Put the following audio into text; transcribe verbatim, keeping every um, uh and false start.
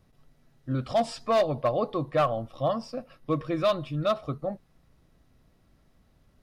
Le transport par autocar en France représente une offre complémentaire.